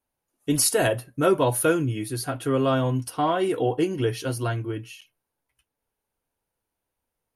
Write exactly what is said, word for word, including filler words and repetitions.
Instead, mobile phone users had to rely on Thai or English as language.